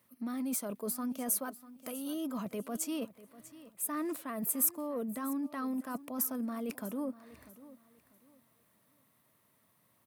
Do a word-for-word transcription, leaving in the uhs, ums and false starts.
मानिसहरूको सङ्ख्या स्वात्तै घटेपछि San Francisco डाउनटाउनका पसल मालिकहरू